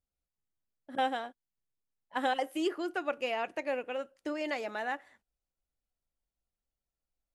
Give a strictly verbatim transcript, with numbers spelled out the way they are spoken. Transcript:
Ajá, ajá, sí, justo porque ahorita que recuerdo tuve una llamada.